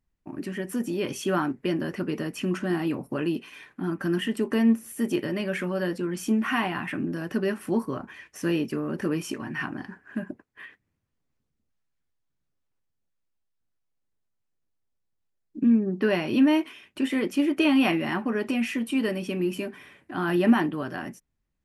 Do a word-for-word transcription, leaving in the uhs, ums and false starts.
嗯就是自己也希望变得特别的青春啊，有活力，嗯，可能是就跟自己的那个时候的就是心态啊什么的特别符合，所以就特别喜欢他们。嗯，对，因为就是其实电影演员或者电视剧的那些明星，呃，也蛮多的，